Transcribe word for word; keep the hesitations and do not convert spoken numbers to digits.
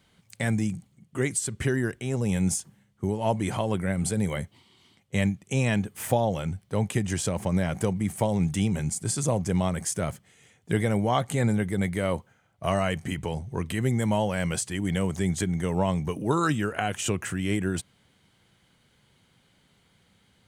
and the great superior aliens, who will all be holograms anyway, and and fallen. Don't kid yourself on that. They'll be fallen demons. This is all demonic stuff. They're going to walk in and they're going to go, all right, people, we're giving them all amnesty. We know things didn't go wrong, but we're your actual creators.